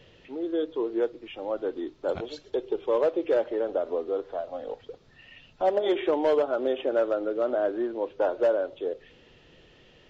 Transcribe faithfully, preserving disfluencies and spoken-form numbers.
میل توضیحاتی که شما دادید در خصوص اتفاقاتی که اخیراً در بازار سرمایه افتاد، همه شما و همه شنوندگان عزیز مستحضرم که